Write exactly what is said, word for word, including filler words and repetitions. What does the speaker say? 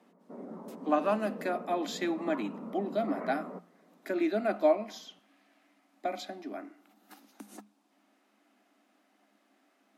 La dona que el seu marit vulga matar, que li dóna cols per Sant Joan.